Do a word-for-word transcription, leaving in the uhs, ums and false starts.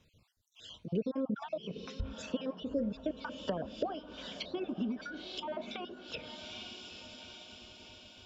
Геленбаев семьдесят девяносто. Ой, шесть девяносто шесть.